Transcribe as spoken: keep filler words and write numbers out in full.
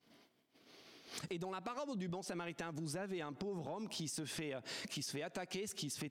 Et dans la parabole du bon samaritain, vous avez un pauvre homme qui se fait, qui se fait attaquer, qui se fait